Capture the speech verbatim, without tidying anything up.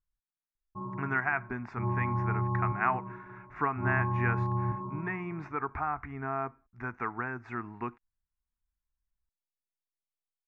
And there have been some things that have come out from that, just names that are popping up that the Reds are looking